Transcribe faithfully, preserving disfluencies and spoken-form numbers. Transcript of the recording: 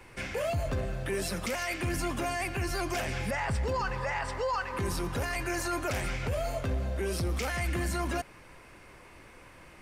Crystal grind, crystal grind, crystal grind. Last warning, last warning. Crystal grind, crystal grind. Crystal grind, crystal grind.